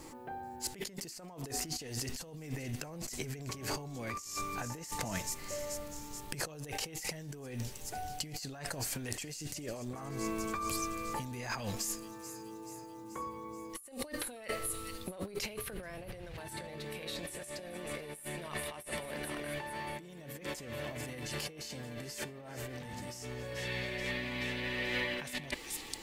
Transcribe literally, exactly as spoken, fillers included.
Speaking to some of the teachers, they told me they don't even give homeworks at this point because the kids can't do it due to lack of electricity or lamps in their homes. Simply put, what we take for granted in the Western education system is not possible in Ghana. Being a victim of the education in these rural villages.